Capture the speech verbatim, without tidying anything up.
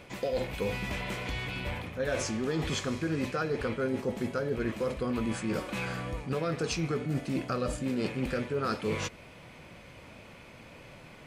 otto. Ragazzi, Juventus campione d'Italia e campione di Coppa Italia per il quarto anno di fila, novantacinque punti alla fine in campionato.